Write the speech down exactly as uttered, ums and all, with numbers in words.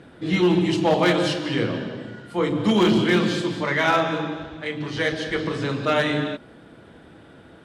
Aquilo que os poveiros escolheram foi duas vezes sufragado em projetos que apresentei